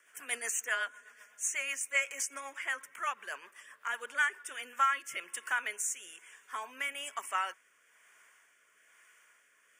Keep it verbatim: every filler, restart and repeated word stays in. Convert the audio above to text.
Minister says there is no health problem. I would like to invite him to come and see how many of our